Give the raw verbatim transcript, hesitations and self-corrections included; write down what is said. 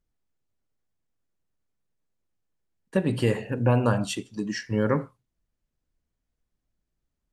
Tabii ki ben de aynı şekilde düşünüyorum.